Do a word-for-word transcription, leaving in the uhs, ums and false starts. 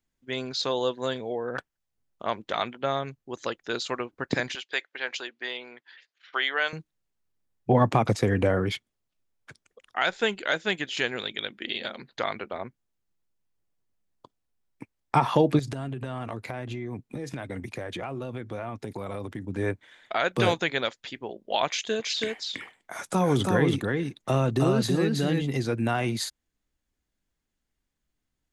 being solo leveling or um Dandadan, with like the sort of pretentious pick potentially being Frieren. Or Apothecary Diaries. I think I think it's genuinely going to be um Dandadan. I hope it's Dandadan or Kaiju. It's not going to be Kaiju. I love it, but I don't think a lot of other people did. I don't But think enough people watched it. I thought it I was thought it was great. great. Uh, Uh, Delicious in Delicious Dungeon is a nice